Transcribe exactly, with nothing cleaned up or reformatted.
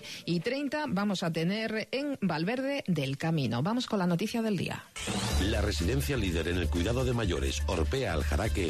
y treinta vamos a tener en Valverde del Camino. Vamos con la noticia del día. La residencia líder en el cuidado de mayores, Orpea Aljaraque,